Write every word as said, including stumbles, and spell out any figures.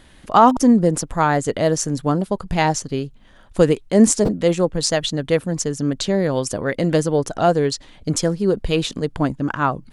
I've often been surprised at Edison's wonderful capacity for the instant visual perception of differences in materials that were invisible to others until he would patiently point them out.